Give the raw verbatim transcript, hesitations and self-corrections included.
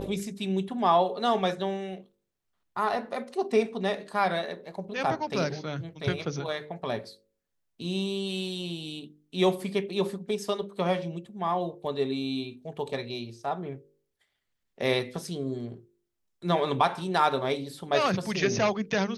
me senti muito mal. Não, mas não... Ah, é, é porque o tempo, né? Cara, é, é Tempo é complicado. complexo, Tem, é. um, um Não tem o que tempo fazer. é complexo. E, e eu fiquei, eu fico pensando, porque eu reagi muito mal quando ele contou que era gay, sabe? É, tipo assim... Não, eu não bati em nada, não é isso, mas Não, tipo podia ser assim... algo interno